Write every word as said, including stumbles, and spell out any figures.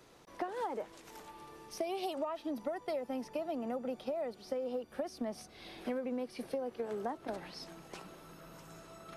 God, say you hate Washington's birthday or Thanksgiving and nobody cares, but say you hate Christmas and everybody makes you feel like you're a leper or something.